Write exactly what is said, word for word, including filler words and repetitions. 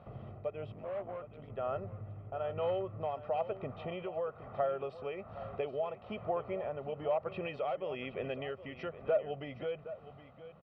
but there's more work to be done. And I know nonprofit continue to work tirelessly. They want to keep working, and there will be opportunities, I believe, in the near future that will be good